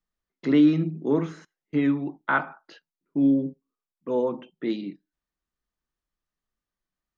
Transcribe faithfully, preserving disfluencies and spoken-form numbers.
Glin wrth hyw at nhw dod bydd.